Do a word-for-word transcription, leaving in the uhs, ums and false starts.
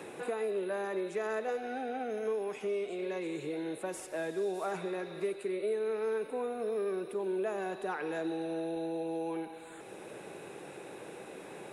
إلا رجالا نوحي إليهم فاسألوا أهل الذكر إن كنتم لا تعلمون.